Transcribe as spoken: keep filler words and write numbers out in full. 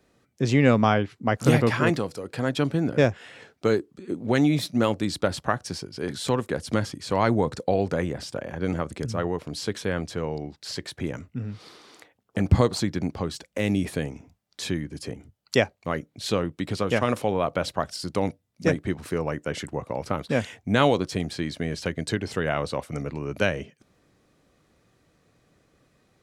as you know, my my clinical yeah, kind group. of though. Can I jump in there? Yeah. But when you meld these best practices, it sort of gets messy. So I worked all day yesterday. I didn't have the kids. Mm-hmm. I worked from six a.m. till six p.m. Mm-hmm. and purposely didn't post anything to the team. Yeah. Right. So because I was yeah. trying to follow that best practice, don't yeah. make people feel like they should work at all times. Yeah. Now what the team sees me is taking two to three hours off in the middle of the day.